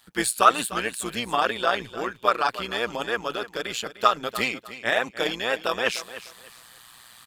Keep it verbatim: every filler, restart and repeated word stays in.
પિસ્તાલીસ મિનિટ સુધી મારી લાઈન હોલ્ડ પર રાખીને મને મદદ કરી શકતા નથી એમ કહીને તમે